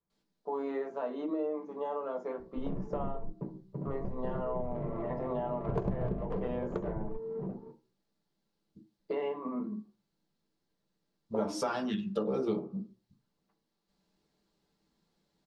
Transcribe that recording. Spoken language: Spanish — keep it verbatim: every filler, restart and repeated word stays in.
Pues ahí me enseñaron a hacer pizza, me enseñaron, me enseñaron a hacer lo que es eh, em, Lasaña y todo eso.